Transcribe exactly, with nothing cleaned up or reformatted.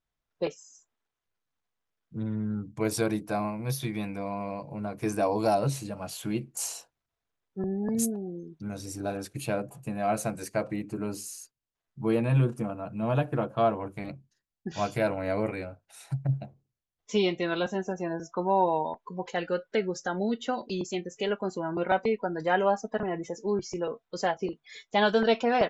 Pues, Mm, pues ahorita me estoy viendo una que es de abogados, se llama Suits. Es- mm, No sé si la has escuchado, tiene bastantes capítulos. Voy en el último, no, no me la quiero acabar porque va a quedar muy aburrido. sí, entiendo las sensaciones. Es como, como que algo te gusta mucho y sientes que lo consumes muy rápido y cuando ya lo vas a terminar dices, uy, si lo, o sea, sí, ya no tendré que ver.